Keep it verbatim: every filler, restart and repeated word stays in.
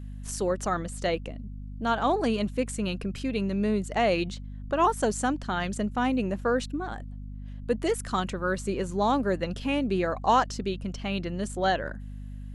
Sorts are mistaken, not only in fixing and computing the moon's age, but also sometimes in finding the first month. But this controversy is longer than can be or ought to be contained in this letter.